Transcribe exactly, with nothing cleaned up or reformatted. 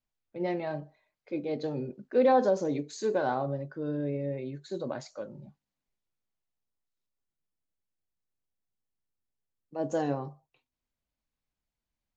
왜냐면 그게 좀 끓여져서 육수가 나오면 그 육수도 맛있거든요. 맞아요.